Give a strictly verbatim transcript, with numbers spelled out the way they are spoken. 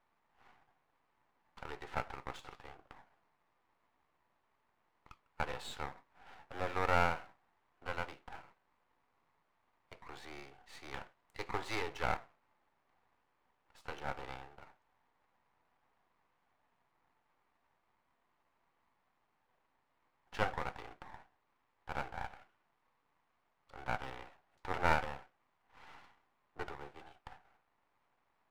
Avete fatto il vostro tempo. Adesso è l'ora della vita. E così sia. E così è già. Sta già avvenendo. C'è ancora tempo per andare. Andare, tornare da dove venite.